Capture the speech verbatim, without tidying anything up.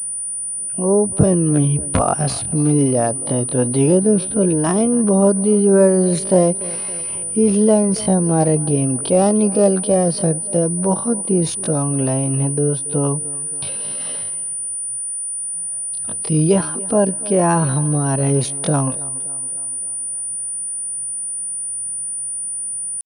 Open में ही पास मिल जाता है। तो देखिए दोस्तों लाइन बहुत ही ज़बरदस्त है, इस लाइन से हमारा गेम क्या निकल के आ सकता है, बहुत ही स्ट्रॉन्ग लाइन है दोस्तों। तो यहाँ पर क्या हमारा स्ट्रॉन्ग